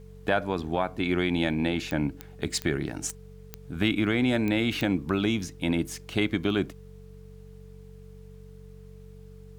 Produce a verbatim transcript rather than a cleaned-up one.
That was what the Iranian nation experienced. The Iranian nation believes in its capability